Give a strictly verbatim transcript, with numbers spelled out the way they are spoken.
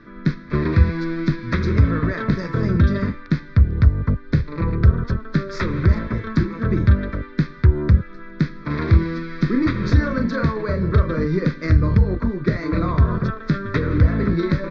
Did you ever rap that thing, Jack? So rap it to the beat. We meet Jill and Joe and Brother Hip and the whole cool gang and all. They're rapping here.